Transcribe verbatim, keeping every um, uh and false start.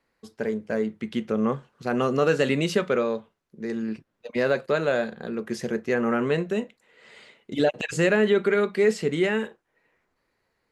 treinta y piquito, ¿no? O sea, no, no desde el inicio, pero del, de mi edad actual a, a lo que se retira normalmente. Y la tercera yo creo que sería